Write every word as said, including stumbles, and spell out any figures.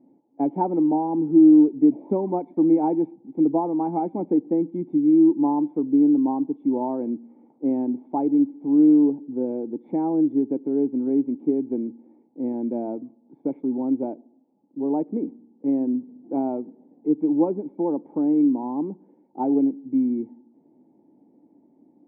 as having a mom who did so much for me, I just, from the bottom of my heart, I just want to say thank you to you, moms, for being the moms that you are and and fighting through the, the challenges that there is in raising kids, and and uh, especially ones that were like me. And uh, if it wasn't for a praying mom, I wouldn't be